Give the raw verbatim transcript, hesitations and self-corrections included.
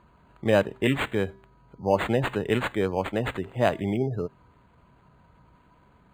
med at elske vores næste, elske vores næste her i menighed.